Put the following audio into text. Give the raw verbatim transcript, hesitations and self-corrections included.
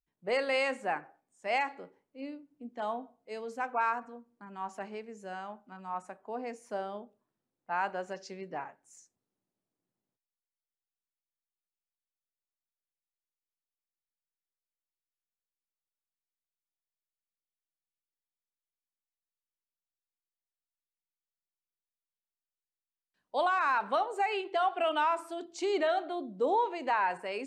Beleza, certo? E, então, eu os aguardo na nossa revisão, na nossa correção, tá, das atividades. Olá, vamos aí então para o nosso Tirando Dúvidas. É isso